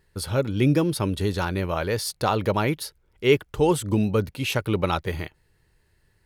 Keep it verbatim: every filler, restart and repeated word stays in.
مظہر لنگم سمجھے جانے والے اسٹالگمائٹس ایک ٹھوس گنبد کی شکل بناتے ہیں۔